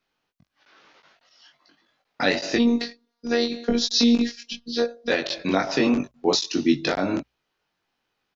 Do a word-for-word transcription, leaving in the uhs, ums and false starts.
I think they perceived that nothing was to be done.